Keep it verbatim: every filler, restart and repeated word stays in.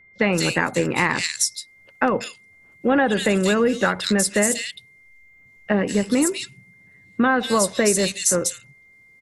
saying without being asked. Oh, one other thing, Willie, Doctor Smith said. Uh, yes, ma'am? Might as well say this so